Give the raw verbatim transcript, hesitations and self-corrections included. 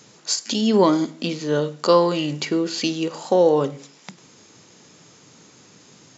Steven is going to see Horn.